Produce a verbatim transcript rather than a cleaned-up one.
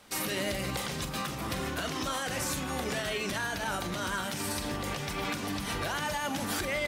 Amar es una y nada más. A la mujer